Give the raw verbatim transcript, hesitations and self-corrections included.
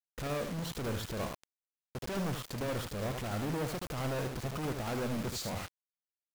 كمختبر اختراق. تم اختبار اختراق العميل ووافقت على اتفاقية عدم الإفصاح.